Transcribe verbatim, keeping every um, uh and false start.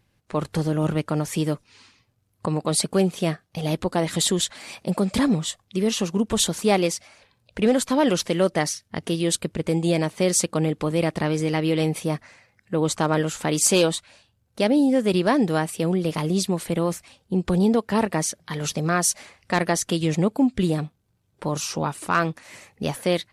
por todo el orbe conocido. Como consecuencia, en la época de Jesús, encontramos diversos grupos sociales. Primero estaban los celotas, aquellos que pretendían hacerse con el poder a través de la violencia. Luego estaban los fariseos, que han venido derivando hacia un legalismo feroz, imponiendo cargas a los demás, cargas que ellos no cumplían por su afán de hacer